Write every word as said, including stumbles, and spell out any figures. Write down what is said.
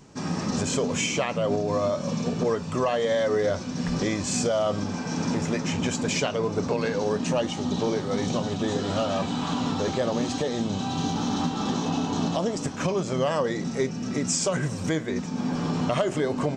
the sort of shadow or a, or a grey area is um, is literally just a shadow of the bullet or a tracer of the bullet. Really, it's not going to do any harm. But again, I mean, it's getting. I think it's the colours of how it, it it's so vivid. Now, hopefully, it'll come